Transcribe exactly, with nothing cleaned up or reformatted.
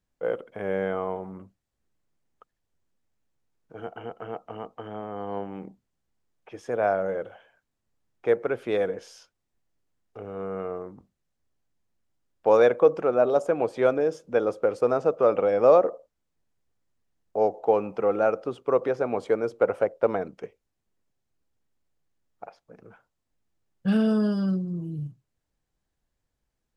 A ver, eh, um, ajá, ajá, ajá, ajá, ajá, um, ¿qué será? A ver, ¿qué prefieres? Um, ¿poder controlar las emociones de las personas a tu alrededor o controlar tus propias emociones perfectamente? Haz pena. Mm,